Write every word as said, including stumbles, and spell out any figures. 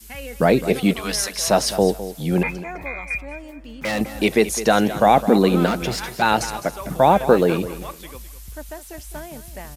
right? If you do a successful unit, and if it's done properly, not just fast, but properly, Professor Science Bat.